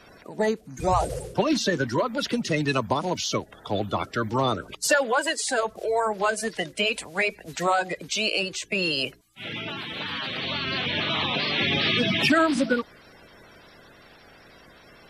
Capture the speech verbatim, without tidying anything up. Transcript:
rape drug. Police say the drug was contained in a bottle of soap called Doctor Bronner. So was it soap or was it the date rape drug G H B? The germs have been...